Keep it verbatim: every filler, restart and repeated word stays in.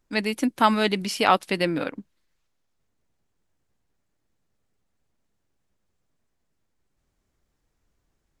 etmediği için tam öyle bir şey atfedemiyorum.